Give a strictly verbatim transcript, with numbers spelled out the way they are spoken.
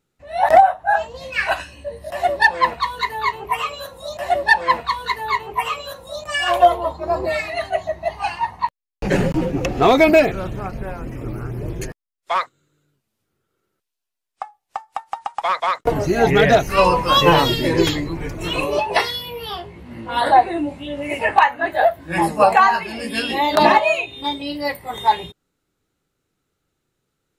నవ్వకండి. Serious matter.